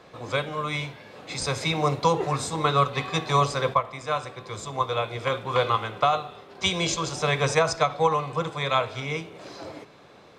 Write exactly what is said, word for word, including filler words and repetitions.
guvernului și să fim în topul sumelor de câte ori se repartizează câte o sumă de la nivel guvernamental, Timișul să se regăsească acolo în vârful ierarhiei.